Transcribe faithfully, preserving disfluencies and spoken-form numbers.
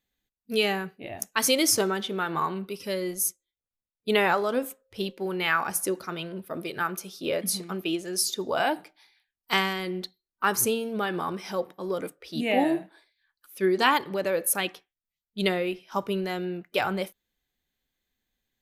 Yeah. Yeah. I see this so much in my mum because, you know, a lot of people now are still coming from Vietnam to here mm-hmm. to, on visas to work. And I've seen my mum help a lot of people yeah. through that, whether it's like, you know, helping them get on their